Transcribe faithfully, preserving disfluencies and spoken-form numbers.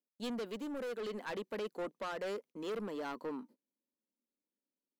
இந்த விதிமுறைகளின் அடிப்படை கோட்பாடு நேர்மையாகும்.